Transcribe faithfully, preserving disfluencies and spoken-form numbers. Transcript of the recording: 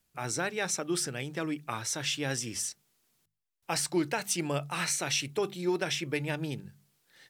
Azaria s-a dus înaintea lui Asa și i-a zis: Ascultați-mă, Asa și tot Iuda și Beniamin!